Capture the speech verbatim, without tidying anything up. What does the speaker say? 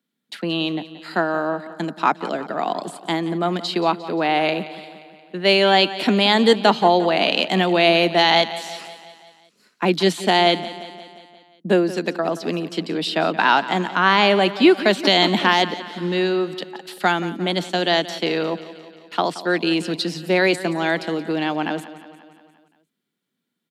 between her and the popular girls. And the moment she walked away, they like commanded the hallway in a way that I just said, those are the girls we need to do a show about. And I, like you, Kristen, had moved from Minnesota to Palos Verdes, which is very similar to Laguna when I was